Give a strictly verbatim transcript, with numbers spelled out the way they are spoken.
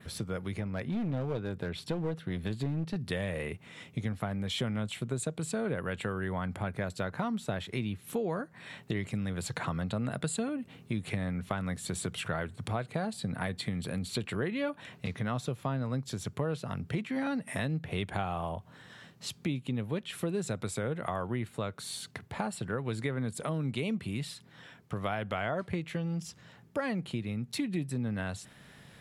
so that we can let you know whether they're still worth revisiting today. You can find the show notes for this episode at retrorewindpodcast.com slash 84. There you can leave us a comment on the episode. You can find links to subscribe to the podcast in iTunes and Stitcher Radio. And you can also find a link to support us on Patreon and PayPal. Speaking of which, for this episode, our Reflux capacitor was given its own game piece provided by our patrons, Brian Keating, Two Dudes in a Nest,